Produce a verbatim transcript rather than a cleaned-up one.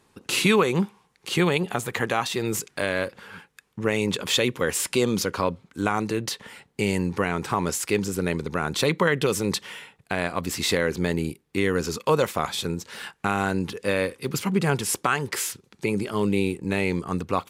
queuing, queuing, as the Kardashians' uh, range of shapewear, Skims are called, landed in Brown Thomas. Skims is the name of the brand. Shapewear doesn't Uh, obviously share as many eras as other fashions, and uh, it was probably down to Spanx being the only name on the block